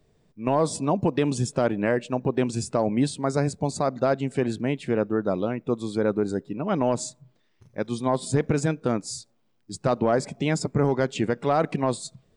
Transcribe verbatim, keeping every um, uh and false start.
Nós não podemos estar inerte, não podemos estar omissos, mas a responsabilidade, infelizmente, vereador Darlan e todos os vereadores aqui, não é nossa, é dos nossos representantes estaduais que têm essa prerrogativa. É claro que nós